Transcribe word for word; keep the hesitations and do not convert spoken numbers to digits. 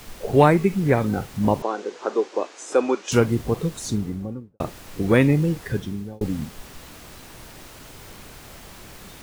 ꯈ꯭ꯋꯥꯏꯗꯒꯤ ꯌꯥꯝꯅ ꯃꯄꯥꯟꯗ ꯊꯥꯗꯣꯛꯄ ꯁꯃꯨꯗ꯭ꯔꯒꯤ ꯄꯣꯠꯊꯣꯛꯁꯤꯡꯒꯤ ꯃꯅꯨꯡꯗ ꯋꯦꯅꯦꯃꯩ ꯈꯖꯤꯡ ꯌꯥꯎꯔꯤ꯫